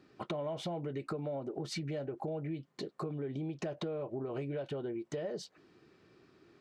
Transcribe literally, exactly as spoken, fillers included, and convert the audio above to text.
Pourtant, l'ensemble des commandes, aussi bien de conduite comme le limitateur ou le régulateur de vitesse,